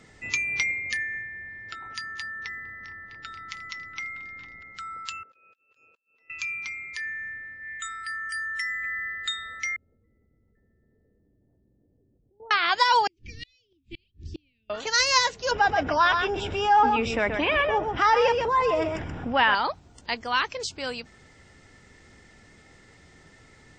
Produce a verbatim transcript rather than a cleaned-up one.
Can I ask you about the glockenspiel? You sure can. How do you play it? Well, a glockenspiel, you